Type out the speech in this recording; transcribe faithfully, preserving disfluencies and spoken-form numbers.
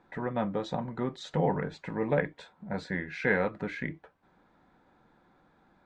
to remember some good stories to relate as he sheared the sheep.